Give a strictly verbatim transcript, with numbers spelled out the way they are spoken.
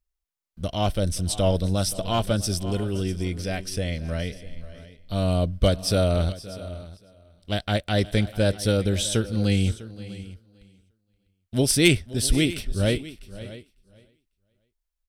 the offense installed, unless the offense is literally the exact same, right? Uh, but uh, I, I think that uh, there's certainly, we'll see this week, right?